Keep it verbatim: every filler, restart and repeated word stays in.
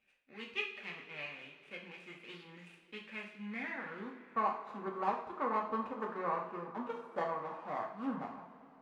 We did count early, said Missus Eames, because Mary thought she would like to go up into the girls' room and just settle with her, you know.